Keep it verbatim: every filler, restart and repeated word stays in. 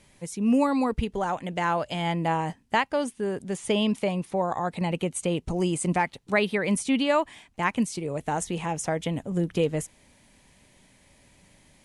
I see more and more people out and about, and uh, that goes the, the same thing for our Connecticut State Police. In fact, right here in studio, back in studio with us, we have Sergeant Luke Davis.